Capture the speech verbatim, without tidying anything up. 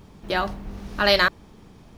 เดี๋ยวอะไรนะ